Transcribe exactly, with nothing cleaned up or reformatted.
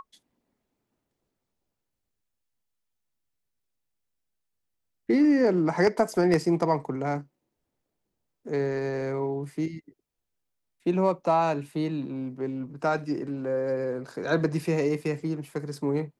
في الحاجات بتاعت اسماعيل ياسين طبعا كلها. آه، وفي في اللي هو بتاع الفيل ال- بتاع دي ال- الخ- العلبة دي فيها ايه، فيها فيل مش فاكر اسمه ايه.